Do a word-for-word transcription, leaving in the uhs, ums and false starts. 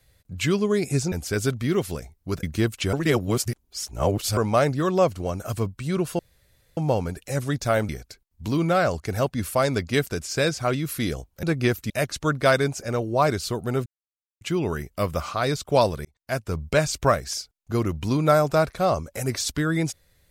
Jewelry isn't and says it beautifully. With a gift jewelry at Worsley, Snows remind your loved one of a beautiful moment every time you it. Blue Nile can help you find the gift that says how you feel, and a gift expert guidance and a wide assortment of jewelry of the highest quality at the best price. Go to Blue Nile dot com and experience